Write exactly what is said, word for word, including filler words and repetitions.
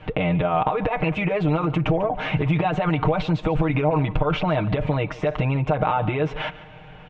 And uh, I'll be back in a few days with another tutorial. If you guys have any questions, feel free to get a hold of me personally. I'm definitely accepting any type of ideas.